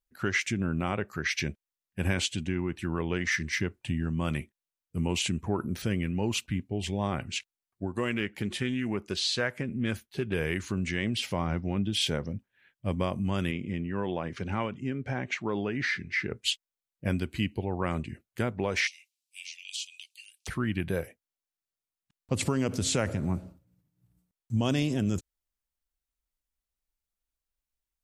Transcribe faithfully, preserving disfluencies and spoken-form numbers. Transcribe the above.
Christian or not a Christian. It has to do with your relationship to your money, the most important thing in most people's lives. We're going to continue with the second myth today from James five, one to seven, about money in your life and how it impacts relationships and the people around you. God bless you. Three today. Let's bring up the second one. Money and the